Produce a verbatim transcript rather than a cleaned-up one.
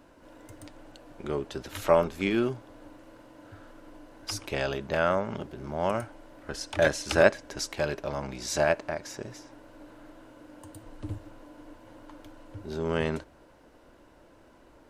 Go to the front view, scale it down a bit more, press S Z to scale it along the Z axis, zoom in,